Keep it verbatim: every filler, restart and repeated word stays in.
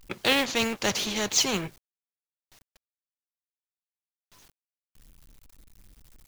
everything that he had seen.